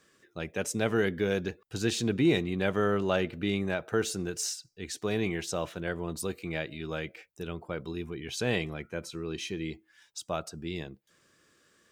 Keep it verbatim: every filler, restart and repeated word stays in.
Like, that's never a good position to be in. You never like being that person that's explaining yourself and everyone's looking at you like they don't quite believe what you're saying. Like, that's a really shitty spot to be in.